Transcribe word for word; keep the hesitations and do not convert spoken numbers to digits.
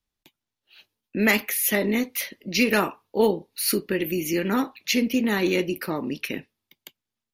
Mack Sennett girò o supervisionò centinaia di comiche.